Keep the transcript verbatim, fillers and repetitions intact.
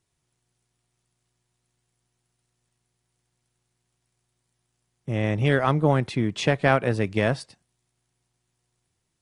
And here I'm going to check out as a guest.